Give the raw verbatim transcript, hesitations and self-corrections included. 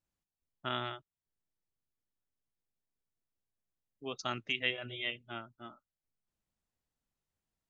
हाँ, वो शांति है या नहीं है। हाँ हाँ।